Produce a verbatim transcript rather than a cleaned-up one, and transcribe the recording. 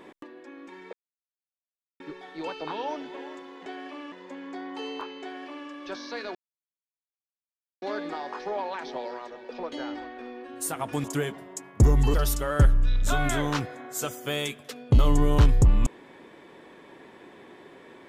You, you want the moon? Just say the word and I'll throw a lasso around it and pull it down. Saka pun trip, brum brum, skr, zoom zoom, sa fake, no room.